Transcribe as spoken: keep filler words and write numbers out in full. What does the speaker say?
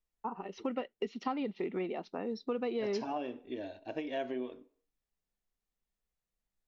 Ah, it's what about it's Italian food, really, I suppose. What about you? Italian, yeah. I think everyone.